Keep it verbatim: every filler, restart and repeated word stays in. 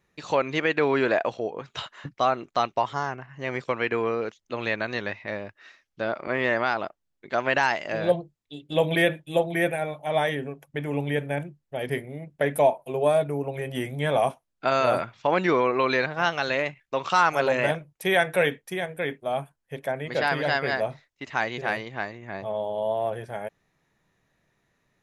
มีคนที่ไปดูอยู่แหละโอ้โหตอนตอนปห้านะยังมีคนไปดูโรงเรียนนั้นอยู่เลยเออแต่ไม่มีอะไรมากหรอกก็ไม่ได้เออโรงโรงเรียนโรงเรียนอะอะไรไปดูโรงเรียนนั้นหมายถึงไปเกาะหรือว่าดูโรงเรียนหญิงเงี้ยเหรอเออเหรอเพราะมันอยู่โรงเรียนข้างๆกันเลยตรงข้ามกันเลยอ่ะเอาตรงนั้นที่อังกฤษที่อังกฤษเหรอเหตุการณ์นี้ไม่ใช่เกิดที่ไม่ใช่ไม่ใช่อังกฤษเหรอที่ไทยที่ที่ไหนไทยที่ไทยที่ไทยอ๋อที่ไทย